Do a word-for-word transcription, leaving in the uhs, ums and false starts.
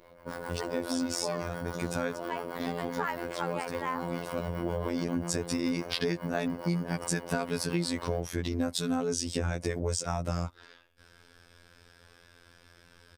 Ich F C C mitgeteilt, Informationstechnologie von Huawei und Z T E stellten ein inakzeptables Risiko für die nationale Sicherheit der U S A dar.